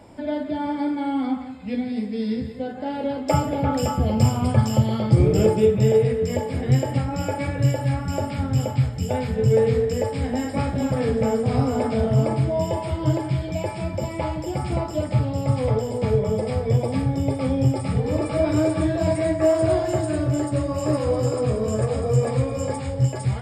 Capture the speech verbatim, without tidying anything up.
जाना जिन्हें विश्व कर बदल समाना गुण विवेक कह सागर जाना रंग वेद कह बदल समाना मोह तिलक कर सब को मोह तिलक कर सब को